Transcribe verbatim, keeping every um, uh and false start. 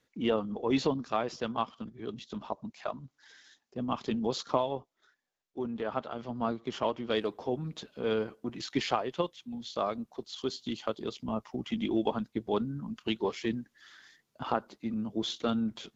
eher im äußeren Kreis der Macht und gehört nicht zum harten Kern der Macht in Moskau. Und er hat einfach mal geschaut, wie weit er kommt äh, und ist gescheitert. Ich muss sagen, kurzfristig hat erstmal Putin die Oberhand gewonnen und Prigoschin hat in Russland